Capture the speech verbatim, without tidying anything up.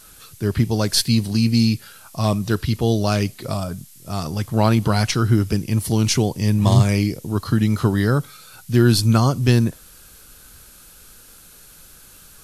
There are people like Steve Levy. Um, there are people like uh, uh, like Ronnie Bratcher who have been influential in mm-hmm. my recruiting career. There has not been